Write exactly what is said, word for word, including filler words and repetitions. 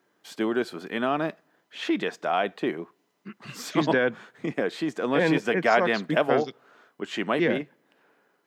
stewardess was in on it, she just died too. So, she's dead. Yeah, she's unless and she's the goddamn devil, which she might yeah. be.